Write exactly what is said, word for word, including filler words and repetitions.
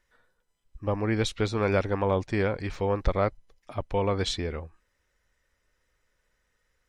Va morir després d'una llarga malaltia i fou enterrat a Pola de Siero.